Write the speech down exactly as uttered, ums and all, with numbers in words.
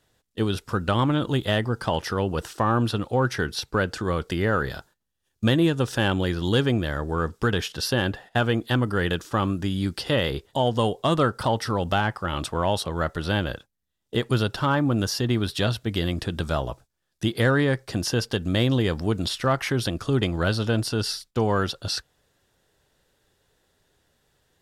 It was predominantly agricultural, with farms and orchards spread throughout the area. Many of the families living there were of British descent, having emigrated from the U K, although other cultural backgrounds were also represented. It was a time when the city was just beginning to develop. The area consisted mainly of wooden structures, including residences, stores, a